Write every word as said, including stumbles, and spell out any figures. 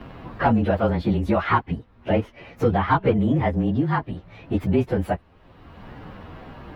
Coming to a thousand shillings, you're happy, right? So the happening has made you happy. It's based on success.